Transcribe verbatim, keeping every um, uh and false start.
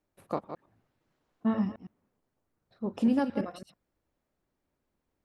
か。はい。そう、気になってました。